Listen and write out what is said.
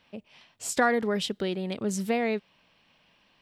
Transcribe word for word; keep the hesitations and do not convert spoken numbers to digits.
started worship leading, it was very